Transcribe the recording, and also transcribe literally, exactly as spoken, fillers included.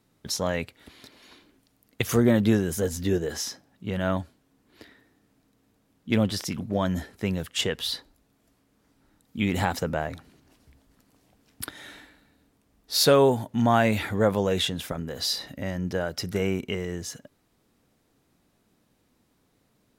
It's like, if we're going to do this, let's do this, you know? You don't just eat one thing of chips. You eat half the bag. So, my revelations from this, and uh, today is